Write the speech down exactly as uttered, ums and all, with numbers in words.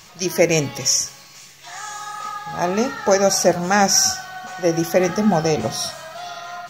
diferentes, ¿vale? Puedo hacer más de diferentes modelos.